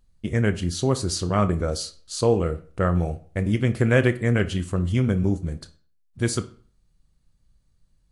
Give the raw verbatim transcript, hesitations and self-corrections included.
The energy sources surrounding us, solar, thermal, and even kinetic energy from human movement. This